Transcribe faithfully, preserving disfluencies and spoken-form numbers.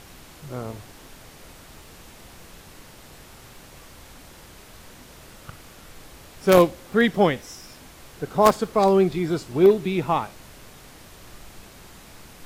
Um, so, three points. The cost of following Jesus will be high.